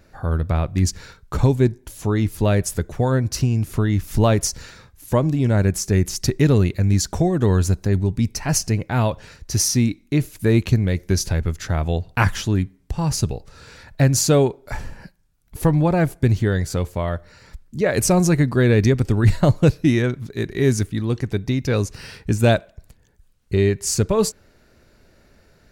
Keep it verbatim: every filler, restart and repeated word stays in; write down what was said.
heard about these COVID-free flights, the quarantine-free flights from the United States to Italy, and these corridors that they will be testing out to see if they can make this type of travel actually possible. And so from what I've been hearing so far, yeah, it sounds like a great idea, but the reality of it is, if you look at the details, is that it's supposed